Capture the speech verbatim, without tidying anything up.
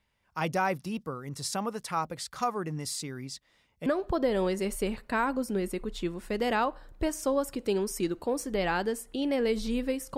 I dive deeper into some of the topics covered in this series. Não poderão exercer cargos no Executivo Federal pessoas que tenham sido consideradas inelegíveis